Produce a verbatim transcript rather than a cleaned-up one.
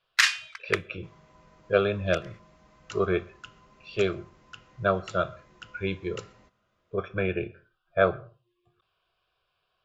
Lleici, Felinheli, Gwryd, Lliw, Nawddsant, Rheibiwr, Pwllmeurig, Hewl.